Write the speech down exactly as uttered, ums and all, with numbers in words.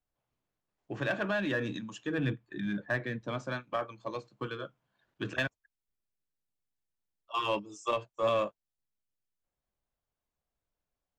وفي الاخر بقى يعني المشكله اللي بت... الحاجه انت مثلا بعد ما خلصت كل ده بتلاقي نفسك. اه بالظبط اه.